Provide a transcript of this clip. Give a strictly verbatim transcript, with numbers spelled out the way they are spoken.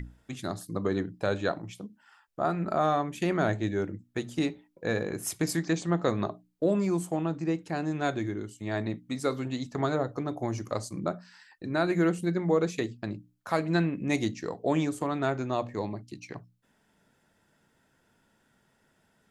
için aslında böyle bir tercih yapmıştım. Ben em, şeyi merak ediyorum. Peki e, spesifikleştirmek adına on yıl sonra direkt kendini nerede görüyorsun? Yani biz az önce ihtimaller hakkında konuştuk aslında. E, nerede görüyorsun dedim bu arada şey hani kalbinden ne geçiyor? on yıl sonra nerede ne yapıyor olmak geçiyor?